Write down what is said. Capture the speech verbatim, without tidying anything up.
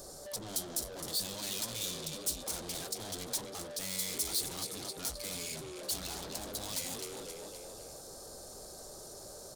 como por ese duelo y para mí era como muy importante hacer una película que, que hablara un poco de él.